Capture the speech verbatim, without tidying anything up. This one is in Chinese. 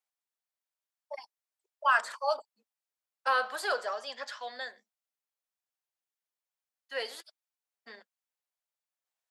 哇，超级呃，不是有嚼劲，它超嫩。对，就是嗯。